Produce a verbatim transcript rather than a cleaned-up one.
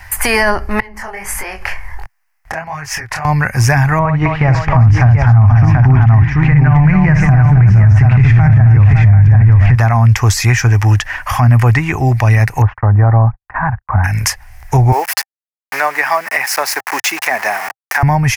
still mentally sick. در ماه سپتامبر زهرا یکی از پانصد پناهجو بود که نامه‌ای از طرف وزارت کشور دریافت کرد که در آن توصیه شده بود خانواده او باید استرالیا را ترک کنند. او گفت: ناگهان احساس پوچی کردم. تمام